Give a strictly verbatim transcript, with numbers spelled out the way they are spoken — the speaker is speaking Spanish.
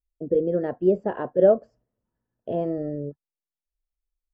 imprimir una pieza aprox en